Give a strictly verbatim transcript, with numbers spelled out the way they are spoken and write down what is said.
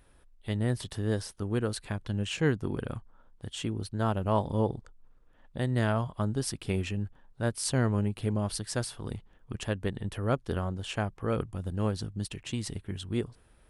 In answer to this, the widow's captain assured the widow that she was not at all old. And now, on this occasion, that ceremony came off successfully, which had been interrupted on the shop road by the noise of Mister Cheesacre's wheels.